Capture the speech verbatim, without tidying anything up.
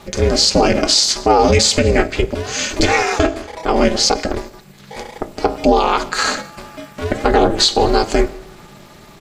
To the slightest. Well, at least spinning at people. Now wait a second. That block. I gotta respawn that thing.